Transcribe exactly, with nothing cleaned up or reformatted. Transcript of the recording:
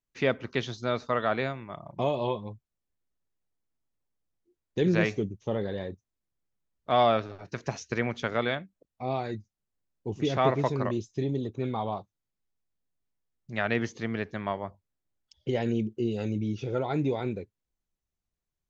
في ابلكيشنز نقدر نتفرج عليها ما... اه اه اه تعمل زي ديسكورد تتفرج عليه عادي. اه هتفتح ستريم وتشغله يعني. اه عادي. وفي مش هعرف ابلكيشن اقرا. بيستريم الاثنين مع بعض. يعني ايه بستريم الاتنين مع بعض؟ يعني يعني بيشغلوا عندي وعندك.